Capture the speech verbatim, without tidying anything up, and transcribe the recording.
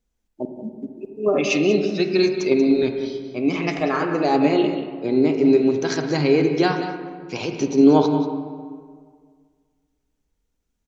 اتنين وعشرين في فكره ان ان احنا كان عندنا امال ان ان المنتخب ده هيرجع في حته ان هو